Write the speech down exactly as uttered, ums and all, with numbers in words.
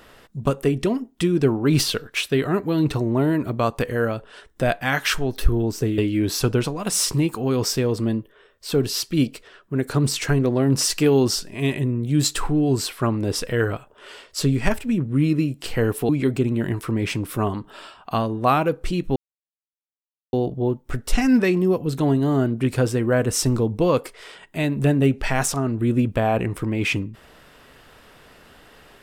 but they don't do the research. They aren't willing to learn about the era, the actual tools they use. So there's a lot of snake oil salesmen, so to speak, when it comes to trying to learn skills and, and use tools from this era. So you have to be really careful who you're getting your information from. A lot of people will pretend they knew what was going on because they read a single book, and then they pass on really bad information.